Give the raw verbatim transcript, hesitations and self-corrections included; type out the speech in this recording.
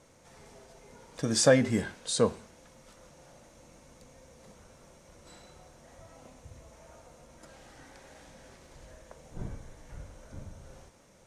to the side here. So